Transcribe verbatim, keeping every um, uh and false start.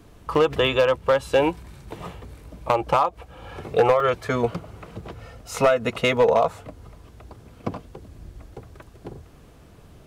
clip that you gotta press in on top in order to slide the cable off.